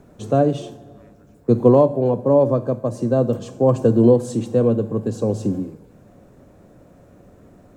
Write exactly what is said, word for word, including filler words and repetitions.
tais que colocam à prova a capacidade de resposta do nosso sistema de proteção civil.